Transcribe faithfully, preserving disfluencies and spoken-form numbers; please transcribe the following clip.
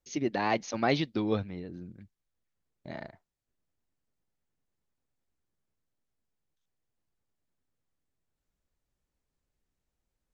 agressividade, são mais de dor mesmo. É.